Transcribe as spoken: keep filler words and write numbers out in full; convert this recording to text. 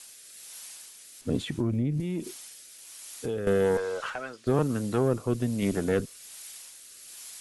ماشي، قولي لي آه خمس دول من دول حوض النيل اللي هي